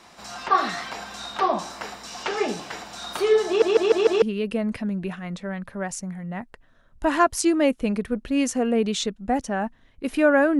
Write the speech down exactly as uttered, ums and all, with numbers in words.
Five, four, three, two... He again coming behind her and caressing her neck. Perhaps you may think it would please her ladyship better if your own